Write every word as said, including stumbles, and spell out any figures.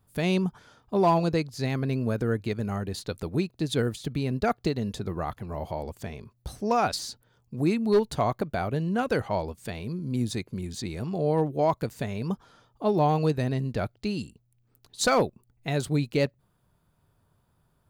Fame, along with examining whether a given artist of the week deserves to be inducted into the Rock and Roll Hall of Fame. Plus, we will talk about another Hall of Fame, Music Museum, or Walk of Fame, along with an inductee. So, as we get